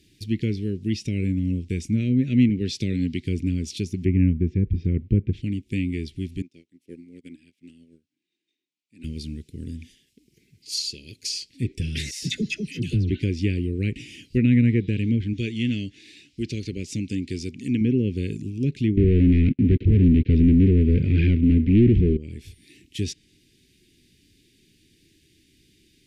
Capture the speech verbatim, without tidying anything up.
It's because we're restarting all of this. No, I mean, we're starting it because now it's just the beginning of this episode. But the funny thing is we've been talking for more than half an hour and I wasn't recording. It sucks. It does. It does because, yeah, you're right. We're not going to get that emotion. But, you know, we talked about something because in the middle of it, luckily we were not recording because in the middle of it, I have my beautiful wife just